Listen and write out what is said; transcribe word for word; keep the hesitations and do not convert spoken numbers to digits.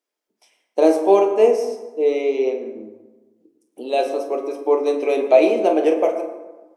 Transportes, eh, los transportes por dentro del país, la mayor parte.